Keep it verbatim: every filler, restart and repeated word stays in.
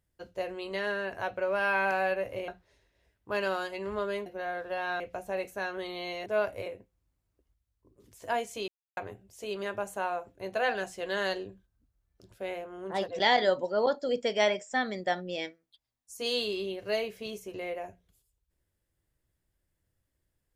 terminar, aprobar, eh, bueno, en un momento, bla, bla, bla, pasar exámenes, todo, eh, ay, sí, sí, me ha pasado. Entrar al Nacional fue mucho. Ay, claro, porque vos tuviste que dar examen también. Sí, y re difícil era.